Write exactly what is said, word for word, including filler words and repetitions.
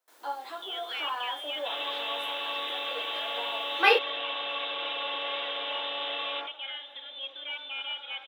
เออถ้าคุณลูกค้าสะดวกไม่